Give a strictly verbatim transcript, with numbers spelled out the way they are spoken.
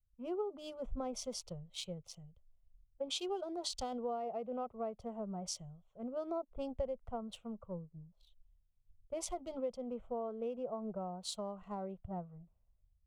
"You will be with my sister," she had said. "Then she will understand why I do not write to her myself, and will not think that it comes from coldness." This had been written before Lady Ongar saw Harry Clavering.